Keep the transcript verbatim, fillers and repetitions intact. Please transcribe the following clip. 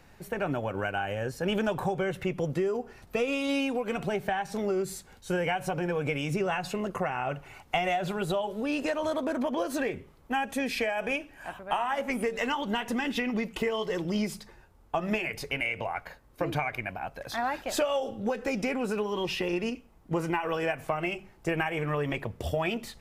They don't know what red eye is. And even though Colbert's people do, they were going to play fast and loose, so they got something that would get easy laughs from the crowd. And as a result, we get a little bit of publicity. Not too shabby. Everybody I knows. think that, and not to mention, we've killed at least a minute in A Block from talking about this. I like it. So what they did, was it a little shady? Was it not really that funny? Did it not even really make a point?